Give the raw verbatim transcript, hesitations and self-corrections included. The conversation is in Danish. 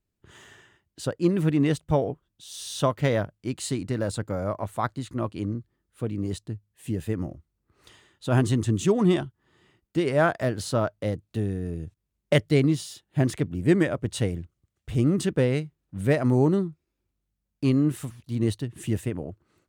Så inden for de næste par år, så kan jeg ikke se det lade sig gøre, og faktisk nok inden for de næste fire fem år. Så hans intention her, det er altså, at, øh, at Dennis han skal blive ved med at betale penge tilbage hver måned inden for de næste fire fem år.